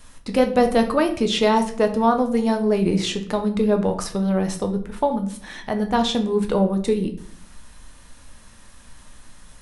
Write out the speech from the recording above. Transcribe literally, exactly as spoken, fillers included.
To get better acquainted, she asked that one of the young ladies should come into her box for the rest of the performance, and Natasha moved over to eat.